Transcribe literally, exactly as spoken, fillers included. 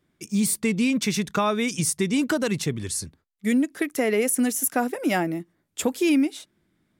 İstediğin çeşit kahveyi istediğin kadar içebilirsin. Günlük kırk T L'ye sınırsız kahve mi yani? Çok iyiymiş.